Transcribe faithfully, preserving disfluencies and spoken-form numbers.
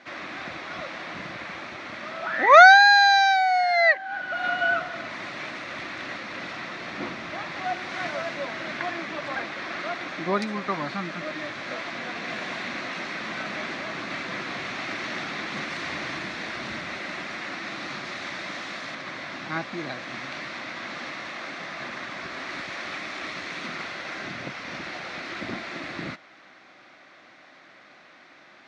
डोरी उल्टो भएछ नि त। हात्ती राख्यो